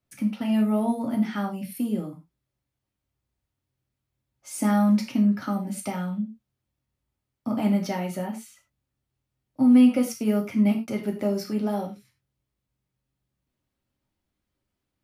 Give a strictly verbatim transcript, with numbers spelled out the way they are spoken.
can play a role in how we feel. Sound can calm us down, or energize us, or make us feel connected with those we love.